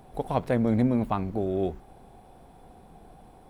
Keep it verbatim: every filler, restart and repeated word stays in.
ก็ขอบใจมึงที่มึงฟังกู